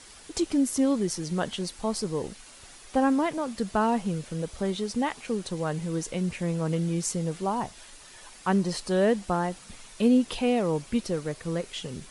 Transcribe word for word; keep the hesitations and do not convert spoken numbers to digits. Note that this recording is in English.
to conceal this as much as possible, that I might not debar him from the pleasures natural to one who is entering on a new scene of life, undisturbed by any care or bitter recollection.